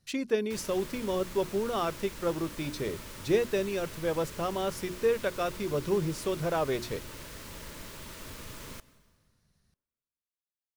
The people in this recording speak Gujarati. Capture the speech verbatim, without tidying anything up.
કૃષિ તેની સૌથી મહત્ત્વપૂર્ણ આર્થિક પ્રવૃત્તિ છે, જે તેની અર્થવ્યવસ્થામાં સિત્તેર ટકાથી વધુ હિસ્સો ધરાવે છે.